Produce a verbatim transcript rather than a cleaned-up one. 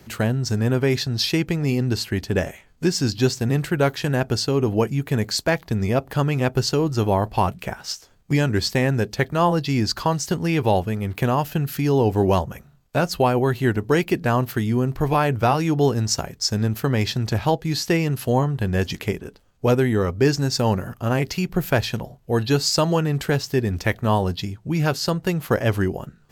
trends and innovations shaping the industry today. This is just an introduction episode of what you can expect in the upcoming episodes of our podcast. We understand that technology is constantly evolving and can often feel overwhelming. That's why we're here to break it down for you and provide valuable insights and information to help you stay informed and educated. Whether you're a business owner, an I T professional, or just someone interested in technology, we have something for everyone.